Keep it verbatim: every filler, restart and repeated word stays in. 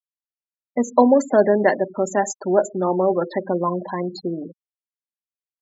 It's almost certain that the process towards normal will take a long time too.